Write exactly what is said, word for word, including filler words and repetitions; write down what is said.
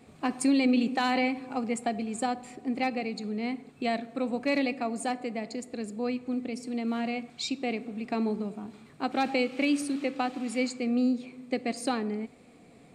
Acțiunile militare au destabilizat întreaga regiune, iar provocările cauzate de acest război pun presiune mare și pe Republica Moldova. Aproape trei sute patruzeci de mii de persoane